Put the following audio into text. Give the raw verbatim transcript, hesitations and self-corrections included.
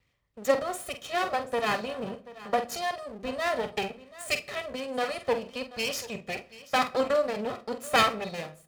ਜਦੋਂ ਸਿੱਖਿਆ ਮੰਤਰਾਲੇ ਨੇ ਬੱਚਿਆਂ ਨੂੰ ਬਿਨਾਂ ਰੱਟੇ ਸਿੱਖਣ ਦੇ ਨਵੇਂ ਤਰੀਕੇ ਪੇਸ਼ ਕੀਤੇ ਤਾਂ ਉਦੋਂ ਮੈਨੂੰ ਉਤਸ਼ਾਹ ਮਿਲਿਆ।